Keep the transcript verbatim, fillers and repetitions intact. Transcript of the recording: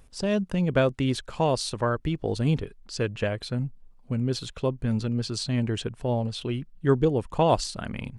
"Sad thing about these costs of our peoples, ain't it?" said Jackson, when Missus Clubpins and Missus Sanders had fallen asleep. "Your bill of costs, I mean."